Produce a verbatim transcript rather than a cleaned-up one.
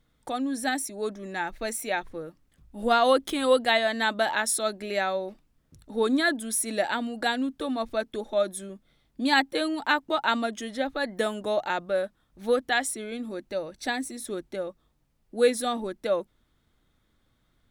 kɔnuzã si woɖuna ƒe sia ƒe. Hoawo kee wogayɔna be asɔgliawo. Ho nye du si le Amuganutome ƒe toxɔdzu. Míate ŋu akpɔ amedzrodze ƒe deŋgɔ abe Volta Serene Hotel, Chances Hotel, Waison Hotel